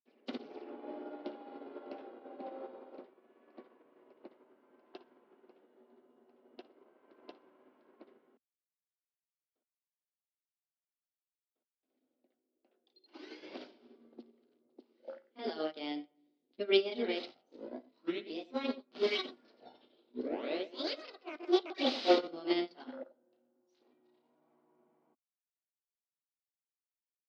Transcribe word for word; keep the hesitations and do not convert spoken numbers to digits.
Hello again. To reiterate, previous momentum.